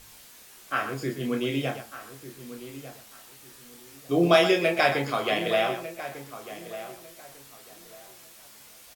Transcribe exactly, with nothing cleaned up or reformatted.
อ่านหนังสือพิมพ์วันนี้หรือยังอ่านหนังสือพิมพ์วันนี้หรือยังรู้ไหมเรื่องนั้นกลายเป็นข่าวใหญ่ไปแล้ว